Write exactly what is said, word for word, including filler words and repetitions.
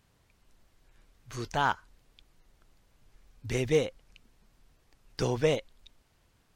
豚、ベベ、ドベ、